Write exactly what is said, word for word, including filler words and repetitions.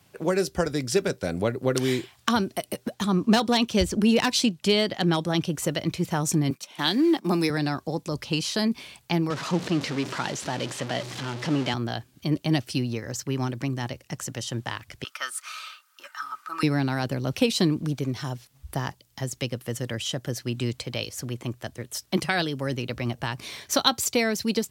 What is part of the exhibit then? What what do we... Um, um, Mel Blanc is... We actually did a Mel Blanc exhibit in two thousand ten when we were in our old location, and we're hoping to reprise that exhibit uh, coming down the... In, in a few years. We want to bring that ex- exhibition back because uh, when we were in our other location, we didn't have that as big a visitorship as we do today. So we think that it's entirely worthy to bring it back. So upstairs, we just